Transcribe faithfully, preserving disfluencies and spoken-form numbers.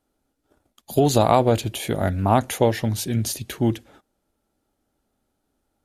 Rosa arbeitet für ein Marktforschungsinstitut.